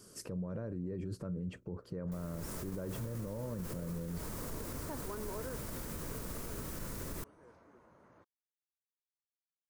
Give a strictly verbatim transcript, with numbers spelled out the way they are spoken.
que eu moraria, justamente porque é uma cidade menor, então é menos. One motor.